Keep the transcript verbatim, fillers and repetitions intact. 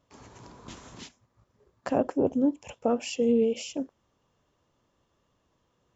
как вернуть пропавшие вещи